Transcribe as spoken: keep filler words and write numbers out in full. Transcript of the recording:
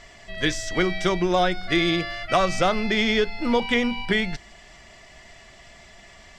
This will tub like thee, the Zandy at mucking pigs.